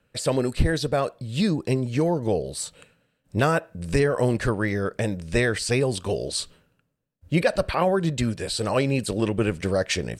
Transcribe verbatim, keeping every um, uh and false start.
someone who cares about you and your goals, not their own career and their sales goals. You got the power to do this, and all you need is a little bit of direction. If